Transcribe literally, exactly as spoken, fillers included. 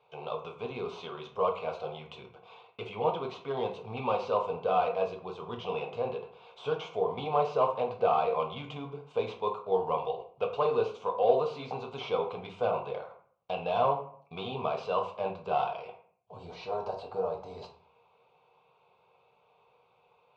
of the video series broadcast on YouTube. If you want to experience Me, Myself, and Die as it was originally intended, search for Me, Myself, and Die on YouTube, Facebook, or Rumble. The playlist for all the seasons of the show can be found there. And now, Me, Myself, and Die. Are you sure that's a good idea?